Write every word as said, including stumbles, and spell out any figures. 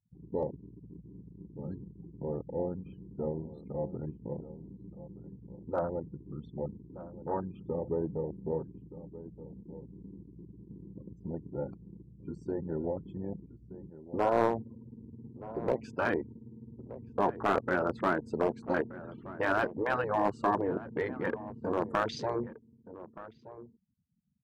Ball. White or orange, yellow, strawberry, ball. Not like the first one. Orange, strawberry, yellow, ball. It's like that. Just sitting here watching it. No. The next day. Oh crap, yeah, that's right, it's the next day. Yeah, that really all saw me with the big hit in the first scene.